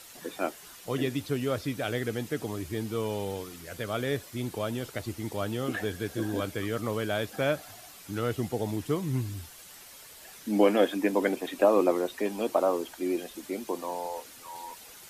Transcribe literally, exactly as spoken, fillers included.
Exacto. Hoy he dicho yo así alegremente, como diciendo, ya te vale, cinco años, casi cinco años, desde tu anterior novela esta, ¿no es un poco mucho? Bueno, es el tiempo que he necesitado. La verdad es que no he parado de escribir en ese tiempo. No, no,